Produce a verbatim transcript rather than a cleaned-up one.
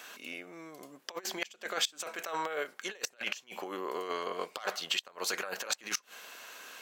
I powiedz mi jeszcze, tego zapytam, ile jest na liczniku partii gdzieś tam rozegranych teraz, kiedy już